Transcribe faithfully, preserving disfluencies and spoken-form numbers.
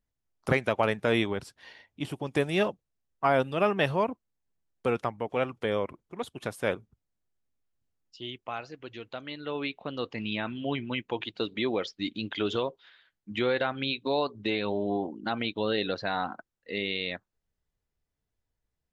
treinta, cuarenta viewers. Y su contenido, a ver, no era el mejor, pero tampoco era el peor. ¿Tú lo escuchaste a él? Sí, parce, pues yo también lo vi cuando tenía muy, muy poquitos viewers. Di- Incluso yo era amigo de un amigo de él, o sea, eh,